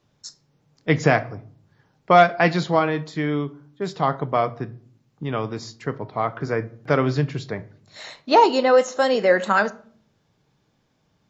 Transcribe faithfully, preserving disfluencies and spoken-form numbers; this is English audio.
Exactly. But I just wanted to just talk about the, you know, this triple talk because I thought it was interesting. Yeah, you know, it's funny. There are times